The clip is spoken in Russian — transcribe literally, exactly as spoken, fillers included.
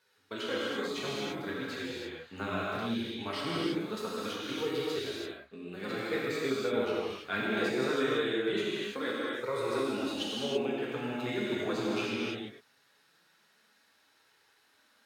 Большая ошибка. Зачем вы тратите на три машины, ну, достаточно даже три водителя? Наверняка это стоит дороже. Они мне сказали вещь, которую я сразу задумался, что, мол, мы к этому клиенту возим машину